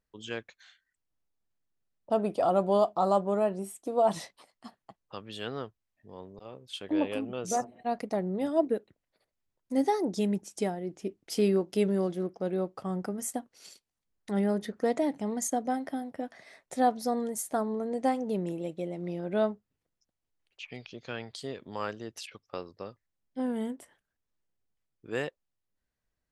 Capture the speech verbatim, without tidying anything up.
olacak. Tabii ki araba alabora riski var. Tabii canım. Vallahi şakaya Ama kanka gelmez. ben merak ederdim ya abi. Neden gemi ticareti şey yok, gemi yolculukları yok kanka? Mesela ay, yolculukları derken mesela ben kanka Trabzon'dan İstanbul'a neden gemiyle gelemiyorum? Çünkü kanki maliyeti çok fazla Evet. ve